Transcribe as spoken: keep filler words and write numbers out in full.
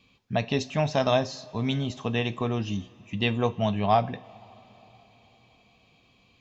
Ma question s'adresse au ministre de l'écologie, du développement durable